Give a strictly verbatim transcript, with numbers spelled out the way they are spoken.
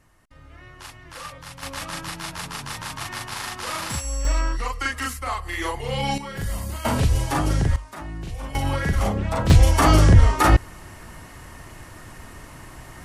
Nothing can stop me, I'm all the way up. All the way up.